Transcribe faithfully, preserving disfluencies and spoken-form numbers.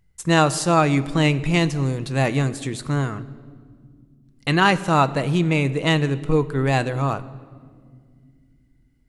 Now saw you playing pantaloon to that youngster's clown, and I thought that he made the end of the poker rather hot.